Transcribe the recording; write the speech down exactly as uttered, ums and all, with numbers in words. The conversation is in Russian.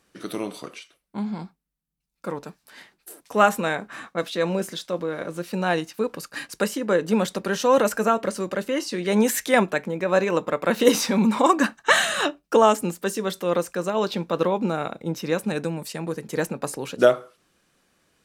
которую он хочет. Угу. Круто. Классная вообще мысль, чтобы зафиналить выпуск. Спасибо, Дима, что пришел, рассказал про свою профессию. Я ни с кем так не говорила про профессию много. Классно, спасибо, что рассказал очень подробно, интересно. Я думаю, всем будет интересно послушать. Да.